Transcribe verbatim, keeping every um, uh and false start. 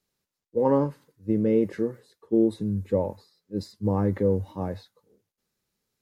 One of the major schools in Jos is Mygale High School.